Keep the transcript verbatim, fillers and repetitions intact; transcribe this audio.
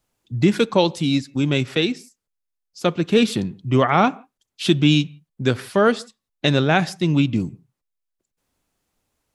difficulties we may face, supplication, dua, should be the first and the last thing we do.